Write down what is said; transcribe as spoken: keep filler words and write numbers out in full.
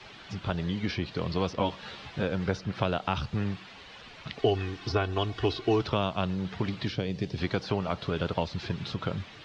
die Pandemiegeschichte und sowas auch äh, im besten Falle achten, um sein Nonplusultra an politischer Identifikation aktuell da draußen finden zu können.